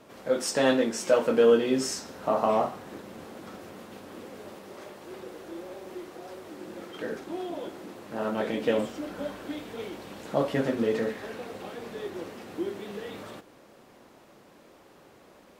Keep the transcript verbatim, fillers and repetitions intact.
Outstanding stealth abilities, haha. Dirt. No, I'm not gonna kill him. I'll kill him later.